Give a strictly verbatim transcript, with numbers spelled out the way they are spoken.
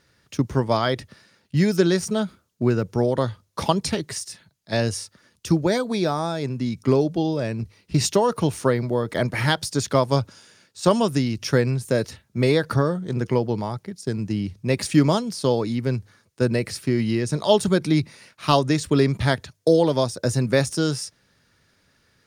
to provide you, the listener, with a broader context as to where we are in the global and historical framework, and perhaps discover some of the trends that may occur in the global markets in the next few months or even the next few years, and ultimately how this will impact all of us as investors.